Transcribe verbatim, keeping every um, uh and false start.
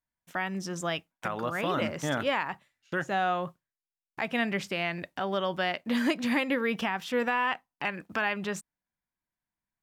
Friends is like the Hella greatest. Fun. Yeah. yeah. Sure. So I can understand a little bit like trying to recapture that. And, but I'm just,